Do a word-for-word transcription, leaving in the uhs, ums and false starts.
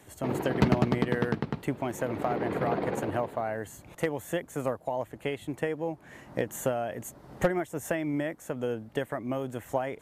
Systems thirty millimeter, two point seven five inch rockets and Hellfires. Table six is our qualification table. It's, uh, it's pretty much the same mix of the different modes of flight